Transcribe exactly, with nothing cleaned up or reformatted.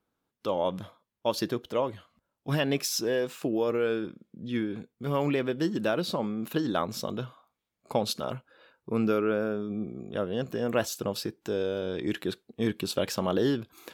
av, av sitt uppdrag. Och Hennigs eh, får eh, ju, hon lever vidare som frilansande konstnär under, eh, jag vet inte, resten av sitt eh, yrkes, yrkesverksamma liv.